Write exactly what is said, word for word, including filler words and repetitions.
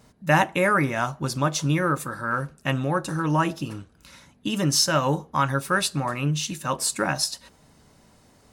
That area was much nearer for her and more to her liking. Even so, on her first morning, she felt stressed.